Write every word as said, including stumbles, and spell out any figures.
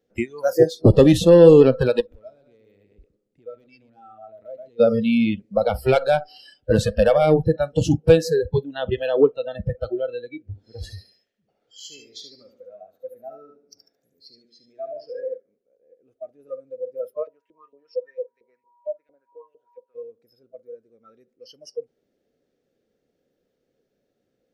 Gracias. Nos te avisó durante la temporada que iba a venir una iba a venir vacas flacas, pero ¿se esperaba usted tanto suspense después de una primera vuelta tan espectacular del equipo? Gracias. Sí, sí que me lo esperaba. Es que al final, si, si miramos eh, los partidos de la Unión Deportiva Escola, yo estoy muy orgulloso de, de que prácticamente todos, excepto quizás el partido del Atlético de Madrid, los hemos comprado.